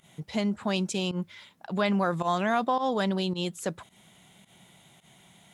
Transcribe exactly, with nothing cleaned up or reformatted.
pinpointing when we're vulnerable, when we need support.